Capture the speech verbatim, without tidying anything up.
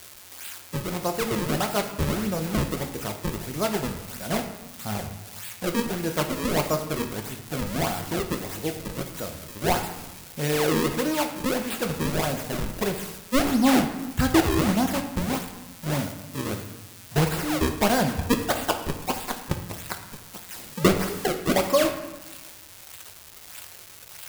その建物じゃなかったらいいのにと思って買ってくるわけですよね。はい。ですので、建物を渡してる土地っていうのは、評価がすごく取っちゃうんですが、えー、これを攻撃してもしょうがないですけど、これ、でも、建物がなかったら、ね、別に立派なんだ。別に立派かい